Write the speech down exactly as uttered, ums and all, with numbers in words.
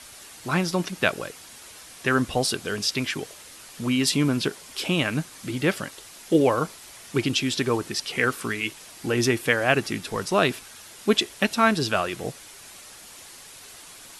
Lions don't think that way. They're impulsive. They're instinctual. We as humans are, can be different. Or we can choose to go with this carefree, laissez-faire attitude towards life, which at times is valuable.